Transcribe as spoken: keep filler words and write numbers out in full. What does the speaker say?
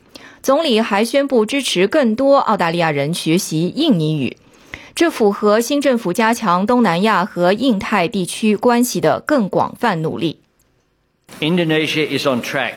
总理还宣布支持更多澳大利亚人学习印尼语，这符合新政府加强东南亚和印太地区关系的更广泛努力。Indonesia is on track